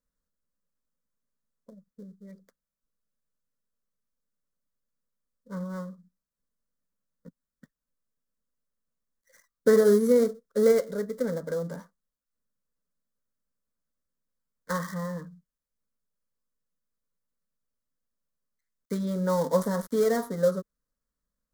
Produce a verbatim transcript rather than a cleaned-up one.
Sí, es cierto. Ajá. Pero dice, le, repíteme la pregunta. Ajá. Sí, no, o sea, sí era filósofo.